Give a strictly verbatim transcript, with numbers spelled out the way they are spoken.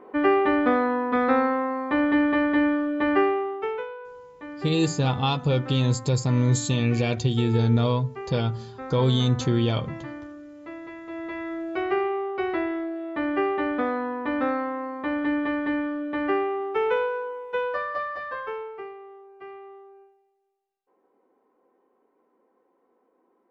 He is up against something that is not going to yield.